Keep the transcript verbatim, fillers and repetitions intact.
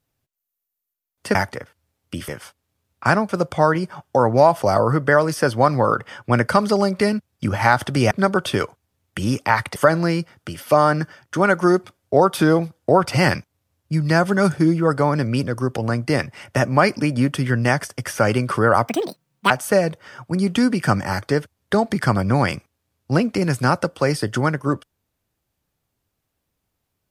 Tip active. Be fifth. I don't for the party or a wallflower who barely says one word. When it comes to LinkedIn, you have to be active. Number two. Be active. Friendly, be fun, join a group or two or ten. You never know who you are going to meet in a group on LinkedIn that might lead you to your next exciting career opportunity. That said, when you do become active, don't become annoying. LinkedIn is not the place to join a group